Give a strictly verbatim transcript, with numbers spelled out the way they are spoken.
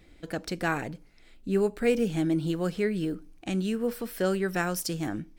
Look up to God. You will pray to him and he will hear you, and you will fulfill your vows to him.